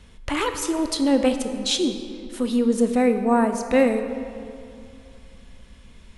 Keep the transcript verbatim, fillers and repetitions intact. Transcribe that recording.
Perhaps he ought to know better than she, for he was a very wise bird.